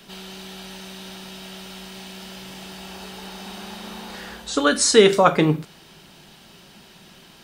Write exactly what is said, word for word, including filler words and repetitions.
So let's see if I can